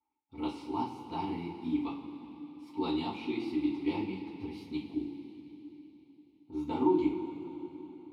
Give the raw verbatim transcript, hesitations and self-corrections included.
Росла старая ива, склонявшаяся ветвями к тростнику. С дороги